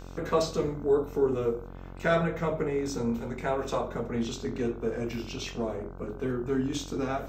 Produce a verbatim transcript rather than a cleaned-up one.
Custom work for the cabinet companies and, and the countertop companies just to get the edges just right, but they're they're used to that.